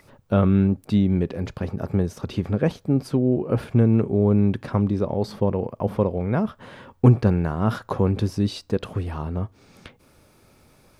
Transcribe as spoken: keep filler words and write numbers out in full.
ähm, die mit entsprechend administrativen Rechten zu öffnen, und kam dieser Ausforder- Aufforderung nach. Und danach konnte sich der Trojaner